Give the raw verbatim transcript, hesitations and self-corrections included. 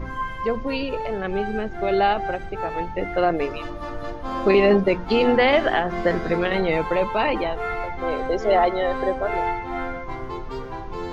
Yo fui en la misma escuela prácticamente toda mi vida. Fui desde kinder hasta el primer año de prepa y ya desde ese año de prepa